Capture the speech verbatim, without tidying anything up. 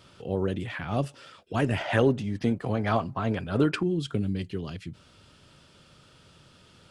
already have, why the hell do you think going out and buying another tool is going to make your life